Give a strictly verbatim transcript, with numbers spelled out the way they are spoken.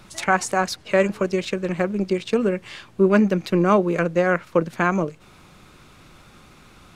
trust us, caring for their children, helping their children. We want them to know we are there for the family.